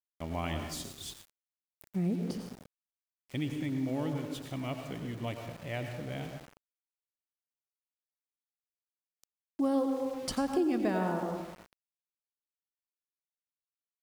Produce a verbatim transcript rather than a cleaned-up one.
alliances. Right. Anything more that's come up that you'd like to add to that? Well, talking about